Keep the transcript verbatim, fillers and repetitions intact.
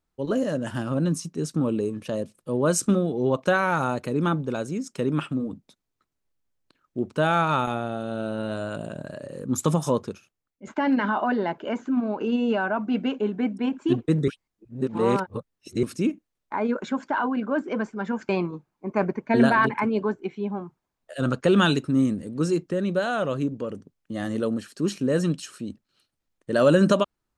والله انا هو انا نسيت اسمه ولا ايه، مش عارف. هو اسمه، هو بتاع كريم عبد العزيز، كريم محمود، وبتاع آه، مصطفى خاطر. استنى هقول لك اسمه ايه يا ربي، بي البيت بيتي. البيت بيتي. البيت اه بيتي. شفتي؟ ايوه شفت اول جزء بس ما شفت تاني. انت بتتكلم لا بقى عن انهي جزء فيهم؟ انا بتكلم عن الاثنين. الجزء الثاني بقى رهيب برضو، يعني لو مش شفتوش لازم تشوفيه. الاولاني طبعا